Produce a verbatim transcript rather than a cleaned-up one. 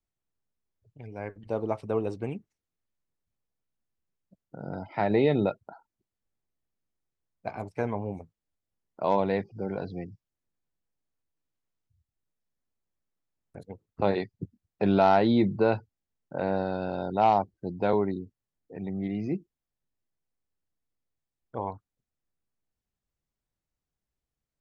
اللاعب ده بيلعب في الدوري الاسباني. آه، حاليا لا. لا انا بتكلم عموما. اه لعب في الدوري الاسباني. طيب اللعيب ده آه لعب في الدوري الانجليزي. اه.